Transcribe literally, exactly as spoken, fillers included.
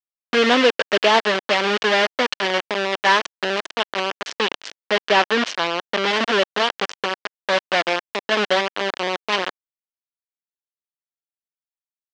Remember that the Gavin family derived their term from their vast famous company estates. The Gavin son, the man who had bought the estate of his brother, had been born in the inner corner.